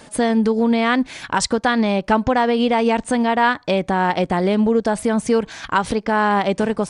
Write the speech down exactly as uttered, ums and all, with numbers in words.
dugunean, askotan e, kanpora begira jartzen gara eta eta lehen burutazioan ziur Afrika etorriko